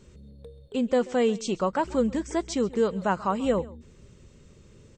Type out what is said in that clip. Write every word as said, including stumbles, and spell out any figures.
Interface chỉ có các phương thức rất trừu tượng và khó hiểu.